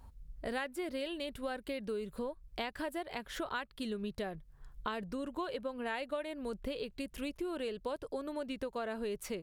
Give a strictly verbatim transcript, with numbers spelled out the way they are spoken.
রাজ্যে রেল নেটওয়ার্কের দৈর্ঘ্য এক হাজার একশো আট কিলোমিটার, আর দুর্গ এবং রায়গড়ের মধ্যে একটি তৃতীয় রেলপথ অনুমোদিত করা হয়েছে।